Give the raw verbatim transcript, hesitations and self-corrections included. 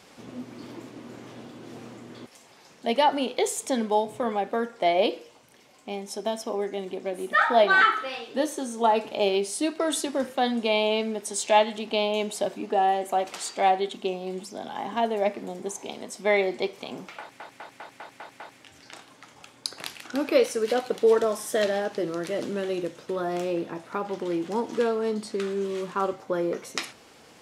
They got me Istanbul for my birthday, and so that's what we're going to get ready to play now. This is like a super, super fun game. It's a strategy game, so if you guys like strategy games, then I highly recommend this game. It's very addicting. Okay, so we got the board all set up, and we're getting ready to play. I probably won't go into how to play it,